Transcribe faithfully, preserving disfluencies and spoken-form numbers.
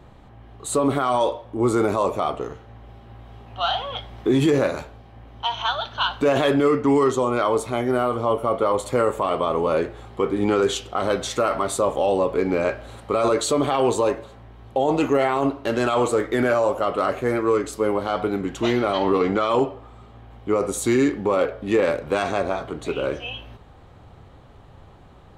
somehow was in a helicopter. What? Yeah. A helicopter? That had no doors on it. I was hanging out of a helicopter. I was terrified, by the way. But, you know, they I had strapped myself all up in that. But I, like, somehow was, like, on the ground, and then I was, like, in a helicopter. I can't really explain what happened in between. I don't really know. You'll have to see. But, yeah, that had happened today.